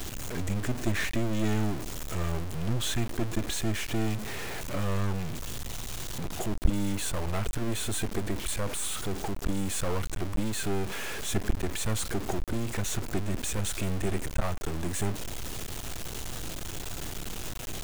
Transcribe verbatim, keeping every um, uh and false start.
din câte știu eu, uh, nu se pedepsește uh, copiii sau n-ar trebui să se pedepsească copiii sau ar trebui să se pedepsească copiii ca să pedepsească indirect tatăl. De exemplu,